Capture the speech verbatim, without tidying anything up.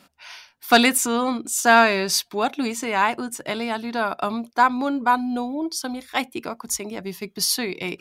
For lidt siden, så øh, spurgte Louise og jeg ud til alle jer lyttere, om der mon var nogen, som I rigtig godt kunne tænke, at vi fik besøg af